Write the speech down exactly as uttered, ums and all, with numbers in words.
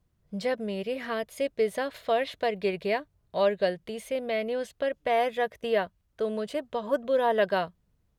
जब मेरे हाथ से पिज़्ज़ा फर्श पर गिर गया और गलती से मैंने उस पर पैर रख दिया तो मुझे बहुत बुरा लगा।